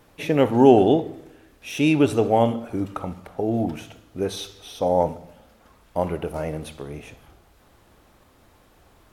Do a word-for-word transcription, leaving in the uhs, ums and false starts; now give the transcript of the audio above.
of role, she was the one who composed this song under divine inspiration.